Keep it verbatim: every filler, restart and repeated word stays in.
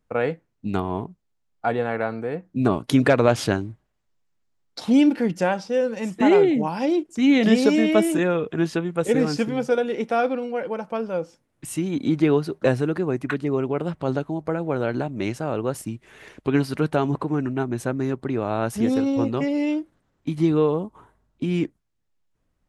Rey, No, Ariana Grande. no, Kim Kardashian. Kim Kardashian en Sí, Paraguay. sí, en el shopping ¿Qué? paseo, en el shopping En el paseo shopping encima. pasó la- estaba con un gua- guardaespaldas. Sí, y llegó, su- eso es lo que voy, tipo, llegó el guardaespaldas como para guardar la mesa o algo así, porque nosotros estábamos como en una mesa medio privada, así hacia el fondo, ¿Qué? y llegó.